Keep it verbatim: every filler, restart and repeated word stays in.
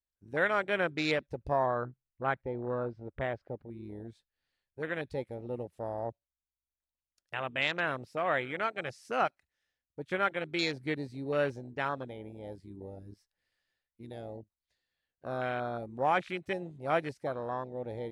they're not going to be up to par like they was in the past couple years. They're going to take a little fall. Alabama, I'm sorry, you're not going to suck, but you're not going to be as good as you was and dominating as you was. You know, uh, Washington, y'all just got a long road ahead